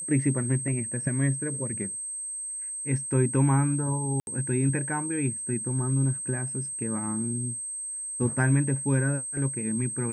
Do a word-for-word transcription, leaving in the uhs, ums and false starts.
principalmente en este semestre, porque estoy tomando, estoy de intercambio y estoy tomando unas clases que van totalmente fuera de lo que es mi programa